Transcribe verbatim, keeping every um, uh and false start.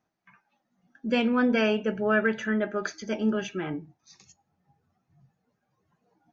Then one day the boy returned the books to the Englishman.